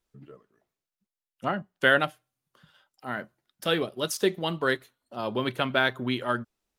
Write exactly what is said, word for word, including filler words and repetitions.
All right, fair enough. All right, tell you what, let's take one break. Uh, when we come back, we are